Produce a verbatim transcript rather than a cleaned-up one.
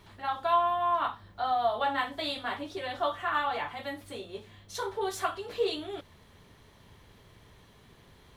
แล้วก็เอ่อวันนั้นธีมอะที่คิดไว้คร่าวๆอยากให้เป็นสีชมพูช็อกกิ้งพิงค์